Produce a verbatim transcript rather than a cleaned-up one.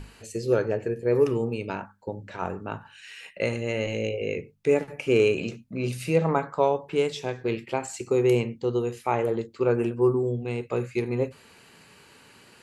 La stesura degli altri tre volumi, ma con calma, ehm, perché il il firmacopie, cioè quel classico evento dove fai la lettura del volume e poi firmi le